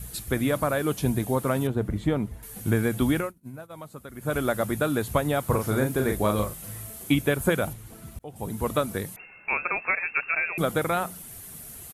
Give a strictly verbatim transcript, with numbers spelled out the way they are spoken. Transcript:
pedía para él ochenta y cuatro años de prisión. Le detuvieron nada más aterrizar en la capital de España, procedente de Ecuador. Y tercera, ojo, importante, Inglaterra